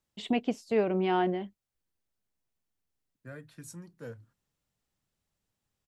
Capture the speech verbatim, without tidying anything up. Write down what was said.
Görüşmek istiyorum yani. Yani kesinlikle.